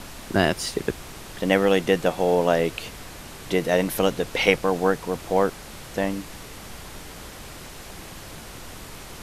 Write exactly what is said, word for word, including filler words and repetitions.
Nah, that's stupid. I never really did the whole, like, did I didn't fill out the paperwork report thing.